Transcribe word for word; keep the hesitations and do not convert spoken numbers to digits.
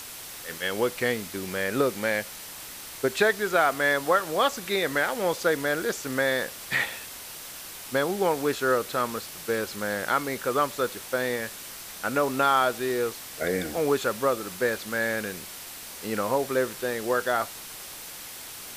Hey, man, what can you do, man? Look, man. But check this out, man. Once again, man, I want to say, man, listen, man. Man, we want to wish Earl Thomas the best, man. I mean, because I'm such a fan. I know Nas is. I am. I want to wish our brother the best, man. And, you know, hopefully everything work out